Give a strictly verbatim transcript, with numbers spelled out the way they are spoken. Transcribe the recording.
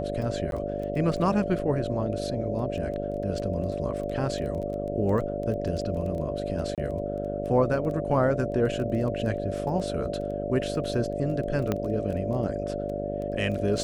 Cassio, he must not have before his mind a single object, Desdemona's love for Cassio, or that Desdemona loves Cassio, for that would require that there should be objective falsehoods which subsist independently of any minds, and this